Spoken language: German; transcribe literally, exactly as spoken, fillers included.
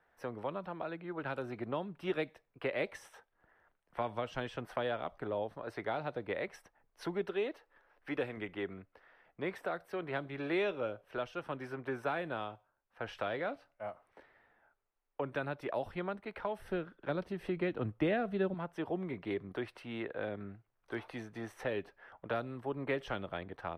Als er gewonnen hat, haben alle gejubelt, hat er sie genommen, direkt geäxt, war wahrscheinlich schon zwei Jahre abgelaufen, ist egal, hat er geäxt, zugedreht, wieder hingegeben. Nächste Aktion, die haben die leere Flasche von diesem Designer versteigert. Ja. Und dann hat die auch jemand gekauft für relativ viel Geld und der wiederum hat sie rumgegeben durch die, ähm, durch diese, dieses Zelt. Und dann wurden Geldscheine reingetan.